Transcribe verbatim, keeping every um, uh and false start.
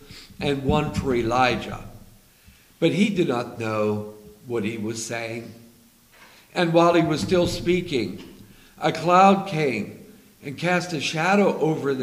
and one for Elijah. But he did not know what he was saying. And while he was still speaking, a cloud came and cast a shadow over them.